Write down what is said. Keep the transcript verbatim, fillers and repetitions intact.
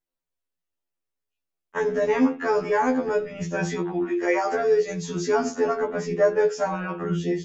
Entenem que el diàleg amb l'administració pública i altres agents socials té la capacitat d'accelerar el procés.